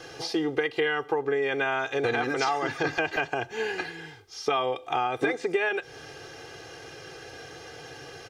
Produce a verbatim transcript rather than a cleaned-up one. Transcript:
See you back here probably in, uh, in half minutes. an hour. So uh, thanks again.